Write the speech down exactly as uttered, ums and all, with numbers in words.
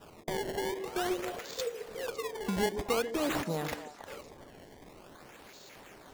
Детская песня.